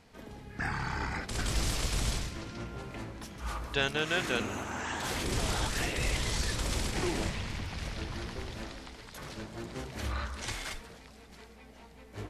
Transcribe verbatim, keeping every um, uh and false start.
Dun dun dun dun.